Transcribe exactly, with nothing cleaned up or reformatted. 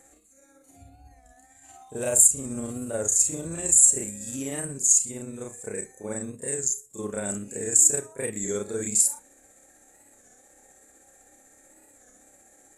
Las inundaciones seguían siendo frecuentes durante ese periodo histórico.